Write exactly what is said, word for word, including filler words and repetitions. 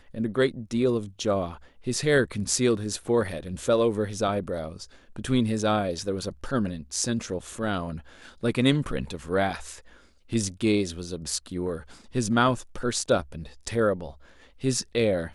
and a great deal of jaw. His hair concealed his forehead and fell over his eyebrows. Between his eyes there was a permanent central frown, like an imprint of wrath. His gaze was obscure, his mouth pursed up and terrible. His air,